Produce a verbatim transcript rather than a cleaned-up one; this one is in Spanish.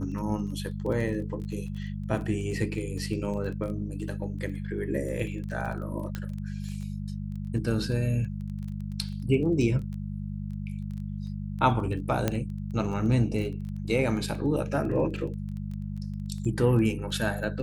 no, no se puede porque papi dice que si no después me quitan como que mis privilegios, tal, lo otro. Entonces llega un día, ah, porque el padre normalmente llega, me saluda, tal, lo otro, y todo bien, o sea, era todo